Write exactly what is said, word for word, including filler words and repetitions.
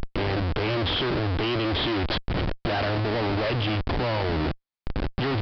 and ban certain bathing suits that are more Reggie prone. You're